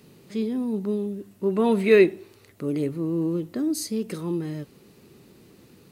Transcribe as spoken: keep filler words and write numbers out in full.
Prions au bon, au bon vieux. Voulez-vous danser, grand-mère?